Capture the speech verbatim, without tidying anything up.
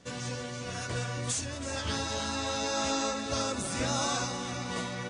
شمع الضرب زياد